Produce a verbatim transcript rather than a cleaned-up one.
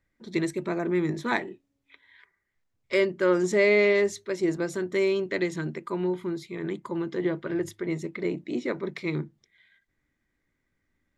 tú tienes que pagarme mensual. Entonces, pues sí es bastante interesante cómo funciona y cómo te ayuda para la experiencia crediticia, porque